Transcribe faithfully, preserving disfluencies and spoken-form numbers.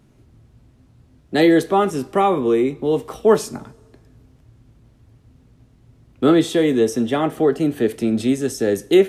Now your response is probably, well, of course not. Let me show you this. In John fourteen fifteen, Jesus says, if